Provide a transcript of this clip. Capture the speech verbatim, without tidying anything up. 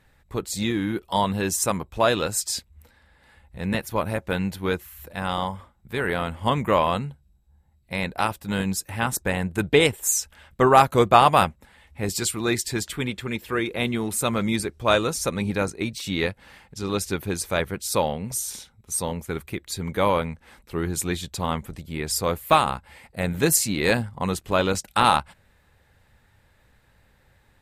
puts you on his summer playlist. And that's what happened with our very own homegrown and afternoon's house band, The Beths. Barack Obama has just released his twenty twenty-three annual summer music playlist, something he does each year. It's a list of his favourite songs, the songs that have kept him going through his leisure time for the year so far. And this year on his playlist are